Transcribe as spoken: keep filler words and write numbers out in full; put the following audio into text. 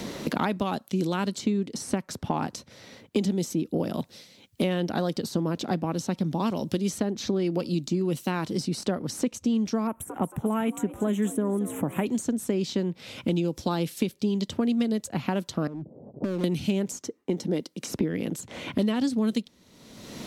Like I bought the Latitude Sex Pot Intimacy Oil, and I liked it so much, I bought a second bottle. But essentially what you do with that is you start with sixteen drops, apply to pleasure zones for heightened sensation, and you apply fifteen to twenty minutes ahead of time for an enhanced intimate experience. And that is one of the